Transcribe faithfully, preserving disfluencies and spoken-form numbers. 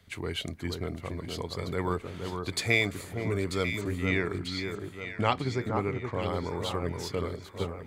situation these men found themselves in. They were detained, many of them, for years, not because they committed a crime or were serving a sentence, but